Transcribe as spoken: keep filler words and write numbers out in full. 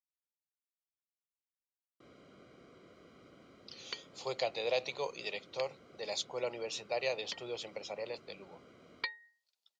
Fue catedrático y director de la Escuela Universitaria de Estudios Empresariales de Lugo.